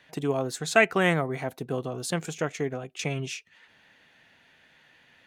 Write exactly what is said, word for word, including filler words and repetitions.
to do all this recycling, or we have to build all this infrastructure to like change